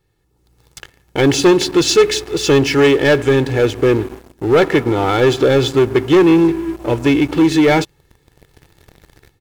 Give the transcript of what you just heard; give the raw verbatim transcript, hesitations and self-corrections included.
And since the sixth century, Advent has been recognized as the beginning of the ecclesiastical